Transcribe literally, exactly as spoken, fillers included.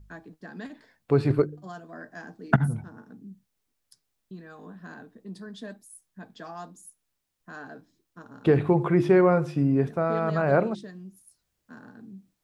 academic. Pues sí fue. A lot of our athletes, um, you know, have internships, have jobs, have um, que es con Chris Evans y esta Ana Erna. Um,